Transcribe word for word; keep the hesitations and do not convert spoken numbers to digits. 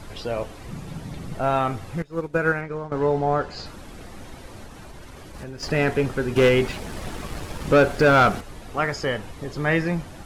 So um, here's a little better angle on the roll marks and the stamping for the gauge. But uh, like I said, it's amazing.